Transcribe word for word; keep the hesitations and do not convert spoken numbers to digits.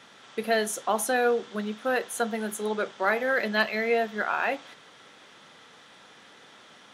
because also when you put something that's a little bit brighter in that area of your eye,